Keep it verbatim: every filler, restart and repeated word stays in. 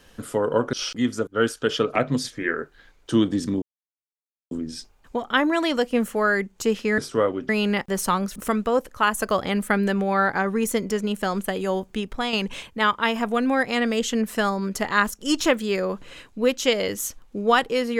for orchestra gives a very special atmosphere to these movies. Well, I'm really looking forward to hearing the songs from both classical and from the more uh, recent Disney films that you'll be playing. Now, I have one more animation film to ask each of you, which is, what is your